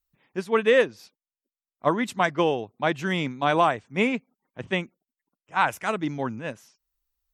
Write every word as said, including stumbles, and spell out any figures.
This is what it is. I'll reach my goal, my dream, my life. Me, I think, God, it's got to be more than this.